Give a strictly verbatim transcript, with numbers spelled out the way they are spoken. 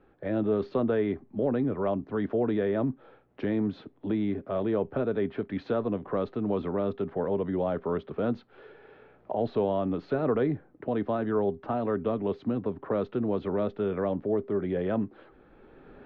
And uh, Sunday morning at around three forty a m, James Lee, uh, Leo Pettit, age fifty-seven, of Creston, was arrested for O W I first offense. Also on Saturday, twenty-five-year-old Tyler Douglas Smith of Creston was arrested at around four thirty a m